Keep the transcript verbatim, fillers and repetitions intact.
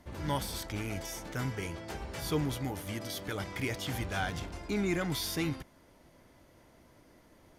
Nossos clientes também. Somos movidos pela criatividade e miramos sempre